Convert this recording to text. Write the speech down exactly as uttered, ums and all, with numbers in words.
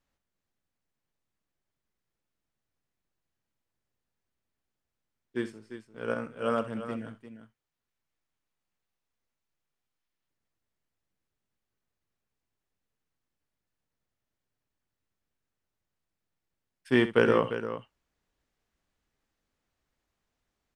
Sí, sí, sí, sí, eran, eran Argentina. Sí, pero, pero